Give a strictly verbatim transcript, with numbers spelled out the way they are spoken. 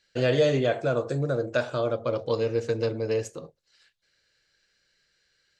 Haría y diría, claro, tengo una ventaja ahora para poder defenderme de esto.